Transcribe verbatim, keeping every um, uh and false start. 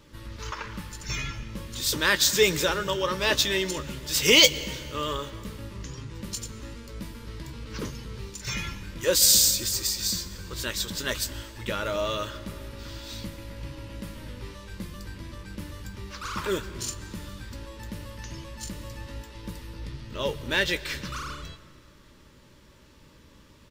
Just match things. I don't know what I'm matching anymore. Just hit. Uh, yes, yes, yes, yes. What's next? What's next? We got uh. uh. No magic.